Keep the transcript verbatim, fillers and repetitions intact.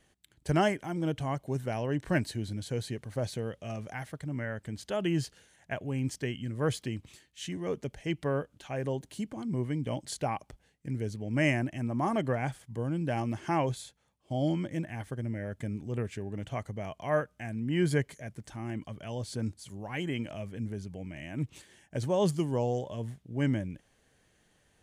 Tonight, I'm going to talk with Valerie Prince, who's an associate professor of African American Studies at Wayne State University. She wrote the paper titled Keep on Moving, Don't Stop, Invisible Man, and the monograph, Burning Down the House, Home in African American Literature. We're going to talk about art and music at the time of Ellison's writing of Invisible Man, as well as the role of women.